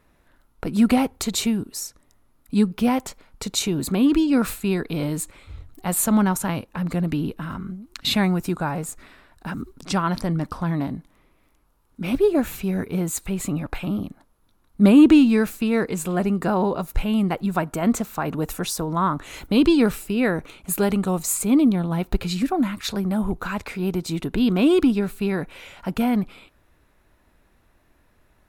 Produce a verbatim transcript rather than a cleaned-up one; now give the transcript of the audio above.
But you get to choose. You get to choose. Maybe your fear is, as someone else I, I'm going to be um, sharing with you guys, um, Jonathan McClernand, maybe your fear is facing your pain. Maybe your fear is letting go of pain that you've identified with for so long. Maybe your fear is letting go of sin in your life because you don't actually know who God created you to be. Maybe your fear, again,